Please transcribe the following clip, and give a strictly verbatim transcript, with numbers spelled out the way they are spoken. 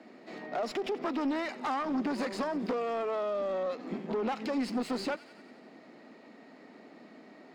Est-ce que tu peux donner un ou deux exemples de, de l'archaïsme social ?